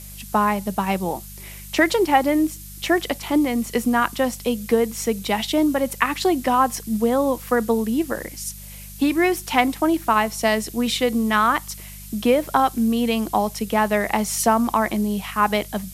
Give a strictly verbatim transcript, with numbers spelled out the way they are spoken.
by the Bible. Church attendance, church attendance is not just a good suggestion, but it's actually God's will for believers. Hebrews ten twenty-five says we should not give up meeting altogether as some are in the habit of